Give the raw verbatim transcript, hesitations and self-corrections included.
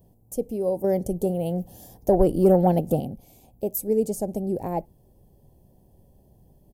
tip you over into gaining the weight you don't want to gain. It's really just something you add.